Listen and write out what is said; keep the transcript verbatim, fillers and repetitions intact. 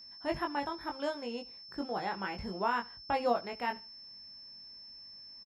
เฮ้ยทำไมต้องทำเรื่องนี้คือหมวยอะหมายถึงว่าประโยชน์ในการ